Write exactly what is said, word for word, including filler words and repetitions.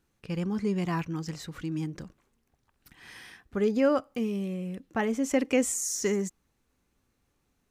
Queremos liberarnos del sufrimiento. Por ello, eh, parece ser que es, es